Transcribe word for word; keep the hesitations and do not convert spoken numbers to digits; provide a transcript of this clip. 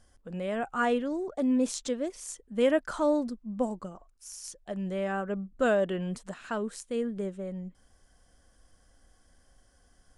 When they are idle and mischievous, they are called boggarts, and they are a burden to the house they live in.